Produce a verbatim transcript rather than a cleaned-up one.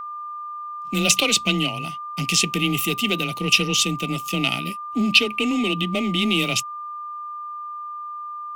Nella storia spagnola, anche se per iniziativa della Croce Rossa Internazionale, un certo numero di bambini era